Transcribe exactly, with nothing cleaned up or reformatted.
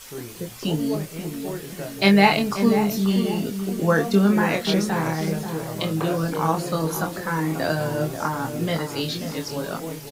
fifteen. And that includes me work doing my exercise and doing also some kind of um, meditation as well.